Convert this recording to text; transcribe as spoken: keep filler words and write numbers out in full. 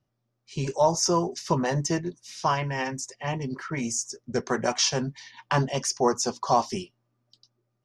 He also fomented, financed, and increased the production and exports of coffee.